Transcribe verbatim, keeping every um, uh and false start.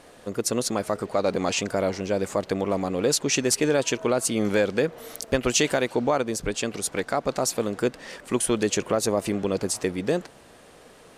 încât să nu se mai facă coada de mașini care ajungea de foarte mult la Manolescu și deschiderea circulației în verde pentru cei care coboară dinspre centru spre capăt, astfel încât fluxul de circulație va fi îmbunătățit evident.